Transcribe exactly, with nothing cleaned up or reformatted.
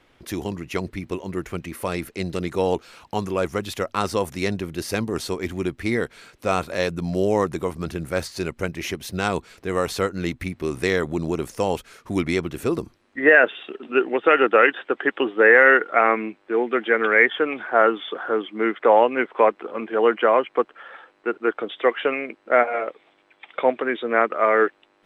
two hundred young people under twenty-five in Donegal on the live register as of the end of December. So it would appear that uh, the more the government invests in apprenticeships now, there are certainly people there, one would have thought, who will be able to fill them. Yes, without a doubt, the people's there. Um, the older generation has has moved on. They've got onto other jobs, but the, the construction uh, companies and that are